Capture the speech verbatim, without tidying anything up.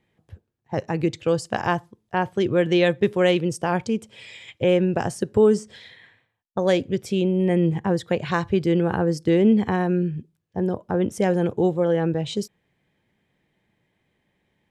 a good CrossFit ath- athlete were there before I even started. Um, but I suppose I like routine, and I was quite happy doing what I was doing. Um, I'm not, I wouldn't say I was an overly ambitious.